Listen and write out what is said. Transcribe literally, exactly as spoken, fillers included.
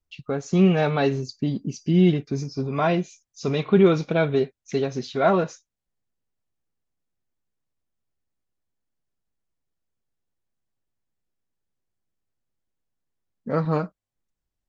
tipo assim, né? Mais espí- espíritos e tudo mais. Sou bem curioso pra ver. Você já assistiu elas? Aham.